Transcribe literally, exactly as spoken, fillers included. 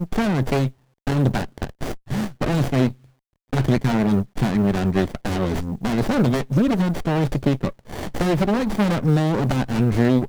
priority and the backpacks. But honestly, I could have carried on chatting with Andrew for hours, and by the sound of it, he'd have had stories to keep up. So if you'd like to find out more about Andrew,